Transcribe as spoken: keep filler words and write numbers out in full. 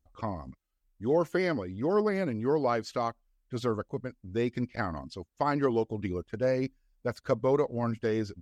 com. Your family, your land, and your livestock deserve equipment they can count on. So find your local dealer today. That's Kubota Orange Days